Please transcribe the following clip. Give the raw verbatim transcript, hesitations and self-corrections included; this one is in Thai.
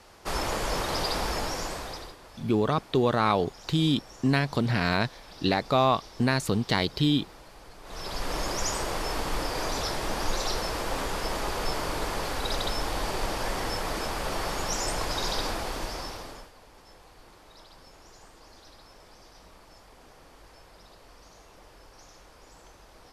อยู่รอบตัวเราที่น่าค้นหาและก็น่าสนใจที่